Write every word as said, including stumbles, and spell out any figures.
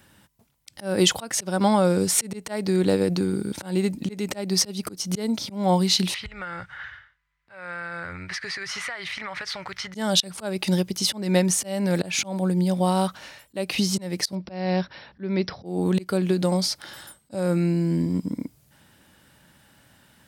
Euh, et je crois que c'est vraiment euh, ces détails de, la, de, les, les détails de sa vie quotidienne qui ont enrichi le film. Euh, euh, parce que c'est aussi ça, il filme en fait son quotidien à chaque fois avec une répétition des mêmes scènes, la chambre, le miroir, la cuisine avec son père, le métro, l'école de danse. Euh,